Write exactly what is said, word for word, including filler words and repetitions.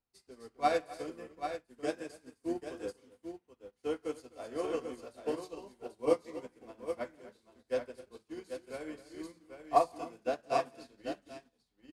the required togetherness to prove for the circles that I will be responsible for working with the manufacturers to get this produced very soon after the deadline is reached.